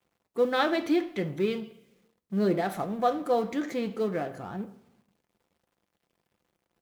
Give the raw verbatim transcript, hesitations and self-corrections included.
Cô nói với thuyết trình viên, người đã phỏng vấn cô trước khi cô rời khỏi.